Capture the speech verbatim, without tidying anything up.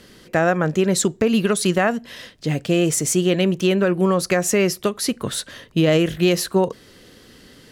mantiene su peligrosidad, ya que se siguen emitiendo algunos gases tóxicos y hay riesgo